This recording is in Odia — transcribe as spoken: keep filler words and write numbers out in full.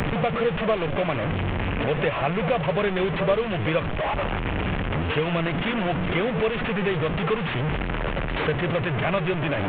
ପାଖରେ ଥିବା ଲୋକମାନେ ମୋତେ ହାଲୁକା ଭାବରେ ନେଉଥିବାରୁ ମୁଁ ବିରକ୍ତ। ଯେଉଁମାନେ କି ମୁଁ କେଉଁ ପରିସ୍ଥିତି ଦେଇ ଗତି କରୁଛି ସେଥିପ୍ରତି ଧ୍ୟାନ ଦିଅନ୍ତି ନାହିଁ।